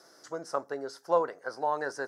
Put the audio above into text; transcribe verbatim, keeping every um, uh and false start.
when something is floating, as long as it's